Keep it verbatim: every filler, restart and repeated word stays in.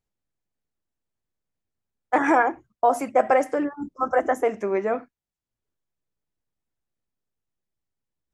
Ajá. O si te presto el mío, tú me prestas el tuyo.